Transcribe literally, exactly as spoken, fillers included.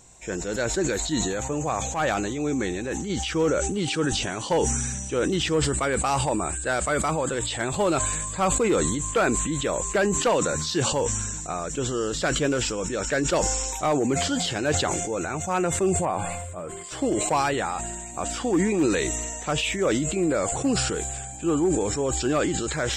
选择在这个季节分化花芽呢，因为每年的立秋的立秋的前后，就立秋是八月八号嘛，在八月八号这个前后呢，它会有一段比较干燥的气候啊、呃，就是夏天的时候比较干燥啊、呃。我们之前呢讲过，兰花呢分化呃簇花芽啊、簇韵蕾，它需要一定的控水。就是如果说只要一直太